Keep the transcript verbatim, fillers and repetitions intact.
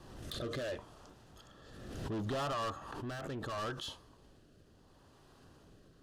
Okay, we've got our mapping cards.